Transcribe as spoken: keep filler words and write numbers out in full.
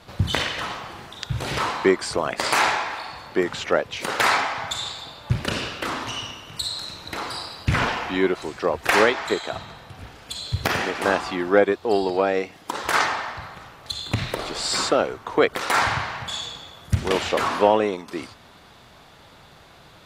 Big slice, big stretch. Beautiful drop, great pickup. Nick Matthew read it all the way. Just so quick. Willstrop volleying deep.